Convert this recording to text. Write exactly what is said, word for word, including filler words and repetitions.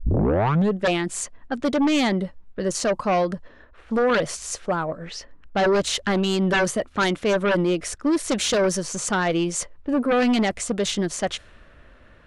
in advance of the demand for the so-called florists' flowers, by which I mean those that find favor in the exclusive shows of societies for the growing and exhibition of such